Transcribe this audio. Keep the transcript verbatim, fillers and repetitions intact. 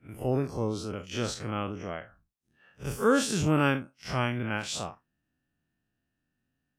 and folding clothes that have just come out of the dryer. The first is when I'm trying to match socks.